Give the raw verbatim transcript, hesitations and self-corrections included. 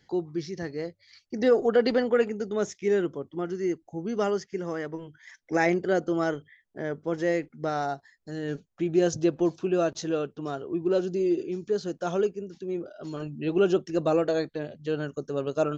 খুব বেশি থাকে, কিন্তু ওটা ডিপেন্ড করে কিন্তু তোমার স্কিলের উপর। তোমার যদি খুবই ভালো স্কিল হয় এবং ক্লায়েন্টরা তোমার প্রজেক্ট বা প্রিভিয়াস যে পোর্টফোলিও আছিল তোমার ওইগুলা যদি ইমপ্রেস হয়, তাহলে কিন্তু তুমি মানে রেগুলার জব থেকে ভালো টাকা একটা জেনারেট করতে পারবে। কারণ